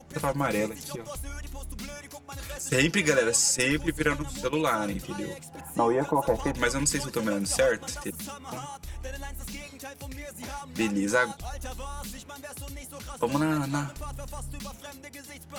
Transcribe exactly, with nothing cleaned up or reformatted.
tava amarela aqui, ó. Sempre, galera, sempre virando o celular, entendeu? Não, eu ia colocar efeito, mas eu não sei se eu tô mirando certo. Beleza. Vamos na... na...